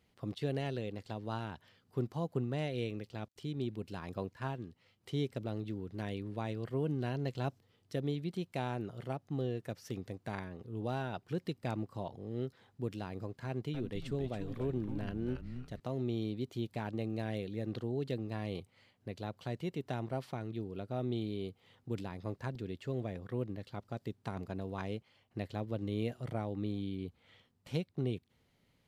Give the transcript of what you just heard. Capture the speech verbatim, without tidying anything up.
ผมเชื่อแน่เลยนะครับว่าคุณพ่อคุณแม่เองนะครับที่มีบุตรหลานของท่านที่กำลังอยู่ในวัยรุ่นนั้นนะครับจะมีวิธีการรับมือกับสิ่งต่างๆหรือว่าพฤติกรรมของบุตรหลานของท่านที่อยู่ในช่วงวัยรุ่นนั้นจะต้องมีวิธีการยังไงเรียนรู้ยังไงนะครับใครที่ติดตามรับฟังอยู่แล้วก็มีบุตรหลานของท่านอยู่ในช่วงวัยรุ่นนะครับก็ติดตามกันเอาไว้นะครับวันนี้เรามีเทคนิค